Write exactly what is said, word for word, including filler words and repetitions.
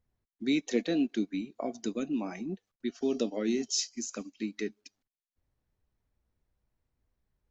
We threaten to be of the one mind before the voyage is completed.